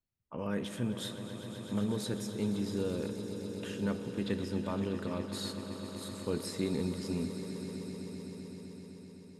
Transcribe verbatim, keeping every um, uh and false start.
Aber ich finde, man muss jetzt in diese China probiert ja diesen Wandel gerade zu vollziehen in diesen